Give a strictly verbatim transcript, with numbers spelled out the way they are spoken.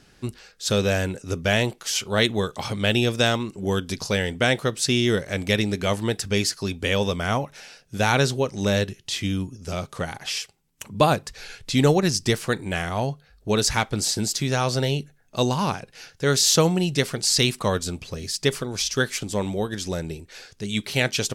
So then the banks, right, were many of them were declaring bankruptcy or, and getting the government to basically bail them out. That is what led to the crash. But do you know what is different now? What has happened since two thousand eight? A lot. There are so many different safeguards in place, different restrictions on mortgage lending that you can't just